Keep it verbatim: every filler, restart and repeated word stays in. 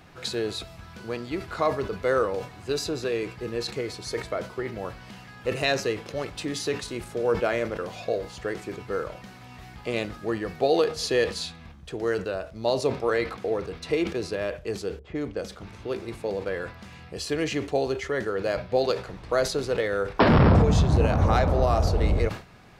is when you cover the barrel, this is a, in this case, a six five Creedmoor, it has a point two six four diameter hole straight through the barrel. And where your bullet sits to where the muzzle brake or the tape is at is a tube that's completely full of air. As soon as you pull the trigger, that bullet compresses that air, pushes it at high velocity. It